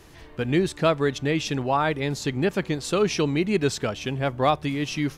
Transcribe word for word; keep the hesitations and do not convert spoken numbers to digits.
But news coverage nationwide and significant social media discussion have brought the issue